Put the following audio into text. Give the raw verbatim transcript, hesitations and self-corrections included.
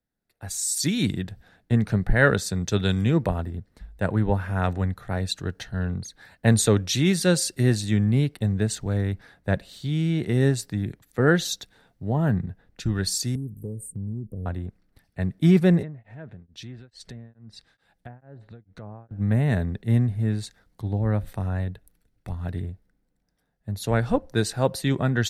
a seed in comparison to the new body that we will have when Christ returns. And so Jesus is unique in this way that he is the first one to receive this new body. And even in heaven, Jesus stands as the God-man in his glorified body. And so I hope this helps you understand